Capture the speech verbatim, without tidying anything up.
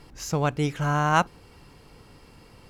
สวัสดีครับ